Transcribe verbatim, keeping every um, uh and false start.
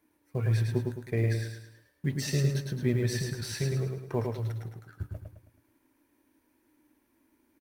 for his bookcase, which seemed to be missing a single important book.